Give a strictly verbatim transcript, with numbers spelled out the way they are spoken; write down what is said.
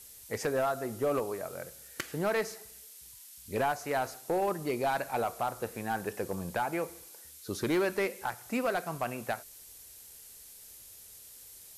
Ese debate yo lo voy a ver. Señores, gracias por llegar a la parte final de este comentario. Suscríbete, activa la campanita